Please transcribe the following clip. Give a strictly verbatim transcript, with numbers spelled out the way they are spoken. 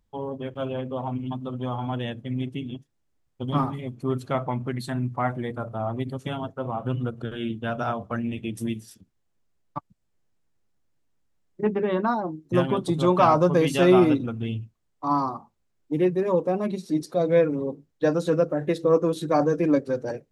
तो देखा जाए तो हम मतलब जो हमारे असेंबली थी तो हाँ। मैं क्विज का कंपटीशन पार्ट लेता था। अभी तो क्या मतलब आदत लग गई ज्यादा पढ़ने की क्विज। धीरे धीरे है ना, यार मतलब मेरे कुछ को तो चीजों का लगता है आदत आपको भी ऐसे ज्यादा ही। आदत लग गई। हाँ, धीरे धीरे होता है ना, किसी चीज का अगर ज्यादा से ज्यादा प्रैक्टिस करो तो उसकी आदत ही लग जाता है।